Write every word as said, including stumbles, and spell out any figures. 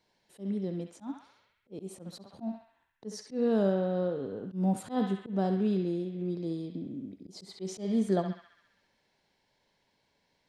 famille de médecins et ça me surprend parce que, heu, mon frère du coup, bah, lui il est lui il est, mmh, il se spécialise là